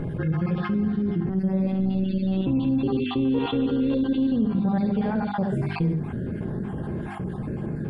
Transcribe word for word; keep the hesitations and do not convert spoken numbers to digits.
Моя